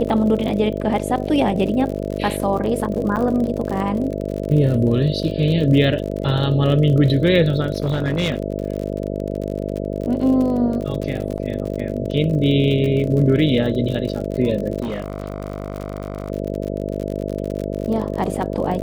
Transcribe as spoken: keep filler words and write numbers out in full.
kita mundurin aja ke hari Sabtu ya, jadinya pas sore sampai malam gitu kan. Iya boleh sih kayaknya, biar uh, malam minggu juga ya suasan- suasananya ya. Mm-mm. Oke oke oke, mungkin dimunduri ya jadi hari Sabtu ya berarti ya. Ya hari Sabtu aja.